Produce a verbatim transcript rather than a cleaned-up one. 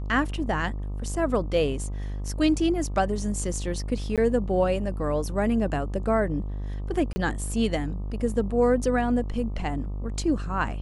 After that, for several days, Squinty and his brothers and sisters could hear the boy and the girls running about the garden, but they could not see them because the boards around the pig pen were too high.